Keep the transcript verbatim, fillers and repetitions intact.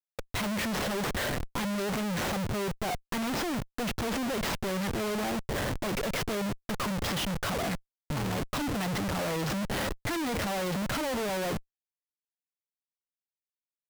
tension self and moving samples that, and also there's places that explain it really well, like explain the composition of colour, and like complementing colours and primary colours and colour wheel, like